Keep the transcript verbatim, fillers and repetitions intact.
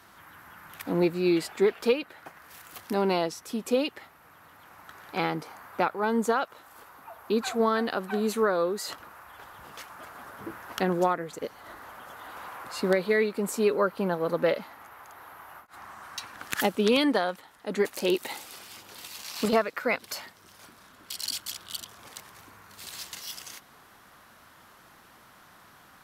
And we've used drip tape, known as T-tape, and that runs up each one of these rows and waters it. See right here, you can see it working a little bit. At the end of a drip tape, we have it crimped.